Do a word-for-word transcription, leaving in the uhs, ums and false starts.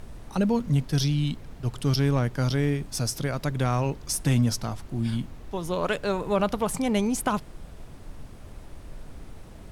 A nebo někteří doktoři, lékaři, sestry a tak dál stejně stávkují? Pozor, ona to vlastně není stávka.